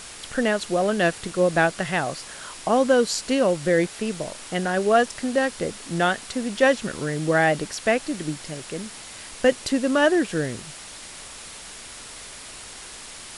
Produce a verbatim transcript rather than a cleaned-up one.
pronounced well enough to go about the house, although still very feeble, and I was conducted, not to the judgment room where I had expected to be taken, but to the mother's room.